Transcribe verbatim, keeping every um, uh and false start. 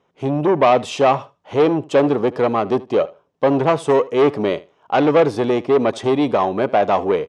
ہندو بادشاہ ہیم چندر وکرمادتیہ پندرہ سو ایک میں الور ضلع کے مچھیری گاؤں میں پیدا ہوئے۔